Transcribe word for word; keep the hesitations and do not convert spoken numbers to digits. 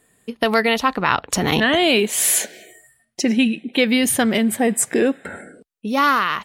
that we're going to talk about tonight. Nice. Did he give you some inside scoop? Yeah.